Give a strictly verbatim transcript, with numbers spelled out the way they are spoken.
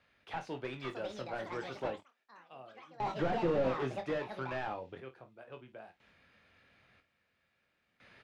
Castlevania does sometimes, where it's just like, uh, Dracula is dead for now, but he'll come back. He'll be back.